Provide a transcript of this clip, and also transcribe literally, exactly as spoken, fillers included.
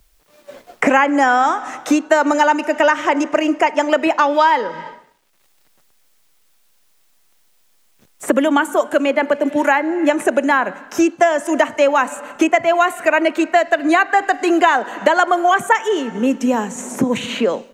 Kerana kita mengalami kekalahan di peringkat yang lebih awal. Sebelum masuk ke medan pertempuran yang sebenar, kita sudah tewas. Kita tewas kerana kita ternyata tertinggal dalam menguasai media sosial.